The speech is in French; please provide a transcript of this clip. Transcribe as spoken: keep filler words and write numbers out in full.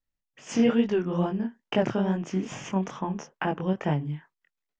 six rue de Grosne, quatre-vingt-dix, cent trente à Bretagne